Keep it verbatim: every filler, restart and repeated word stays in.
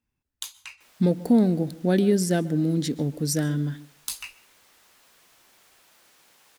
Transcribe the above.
Mu Congo waliyo zaabu mungi okuzaama.